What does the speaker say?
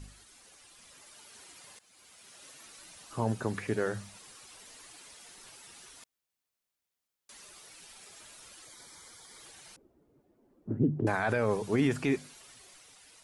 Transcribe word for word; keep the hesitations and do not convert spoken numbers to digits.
Home computer. Claro, uy, es que